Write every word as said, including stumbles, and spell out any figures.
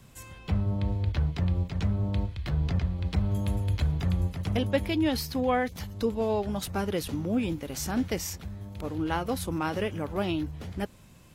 El pequeño Stuart tuvo unos padres muy interesantes. Por un lado, su madre, Lorraine,